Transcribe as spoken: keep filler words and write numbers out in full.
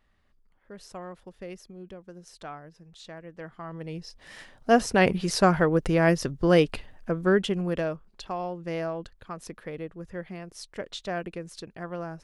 Her sorrowful face moved over the stars and shattered their harmonies. Last night he saw her with the eyes of Blake, a virgin widow, tall, veiled, consecrated, with her hands stretched out against an everlasting